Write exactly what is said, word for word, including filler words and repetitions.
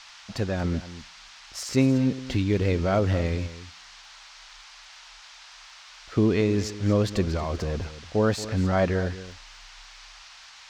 to them, sing to Yud-He-Vav-He, who is most exalted, horse and rider,